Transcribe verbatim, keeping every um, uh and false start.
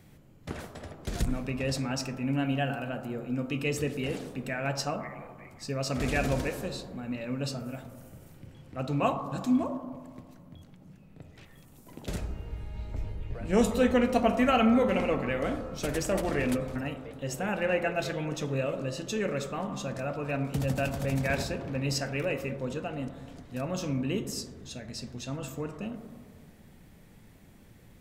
No piques más, que tiene una mira larga, tío. Y no piques de pie, pique agachado. Si vas a piquear dos veces. Madre mía, no le saldrá. ¿La ha tumbado? ¿La ha tumbado? Yo estoy con esta partida ahora mismo que no me lo creo, ¿eh? O sea, ¿qué está ocurriendo? Están arriba, hay que andarse con mucho cuidado. Les he hecho yo respawn, o sea, que ahora podrían intentar vengarse, venirse arriba y decir, pues yo también. Llevamos un blitz, o sea, que si pulsamos fuerte...